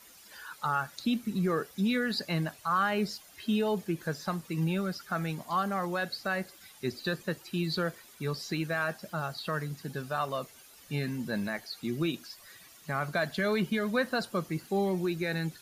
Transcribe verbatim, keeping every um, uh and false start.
Uh, keep your ears and eyes peeled because something new is coming on our website. It's just a teaser. You'll see that uh, starting to develop in the next few weeks. Now, I've got Joey here with us, but before we get into